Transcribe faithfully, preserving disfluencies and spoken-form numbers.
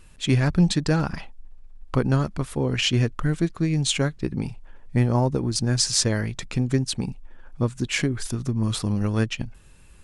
She happened to die, but not before she had perfectly instructed me in all that was necessary to convince me of the truth of the Muslim religion.